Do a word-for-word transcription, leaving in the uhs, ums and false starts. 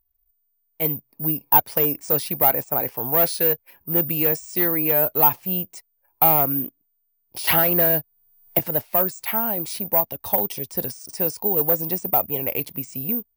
And we, I played, so she brought in somebody from Russia, Libya, Syria, Lafitte, um, China. And for the first time, she brought the culture to the, to the school. It wasn't just about being in the H B C U.